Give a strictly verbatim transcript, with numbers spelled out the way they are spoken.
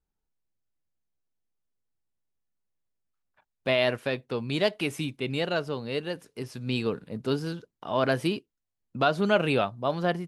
Perfecto. Mira que sí, tenía razón, eres Smigol. Entonces, ahora sí, vas uno arriba. Vamos a ver si